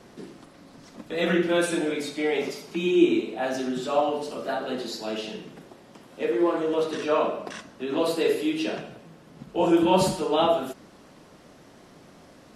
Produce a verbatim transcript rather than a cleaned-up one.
For every person who experienced fear as a result of that legislation, everyone who lost a job, who lost their future, or who lost the love of